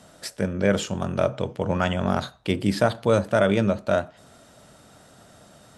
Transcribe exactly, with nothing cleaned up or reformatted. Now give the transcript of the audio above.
extender su mandato por un año más, que quizás pueda estar habiendo hasta